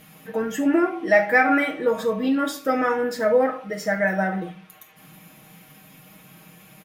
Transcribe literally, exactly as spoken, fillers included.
Al consumo, la carne los ovinos toma un sabor desagradable.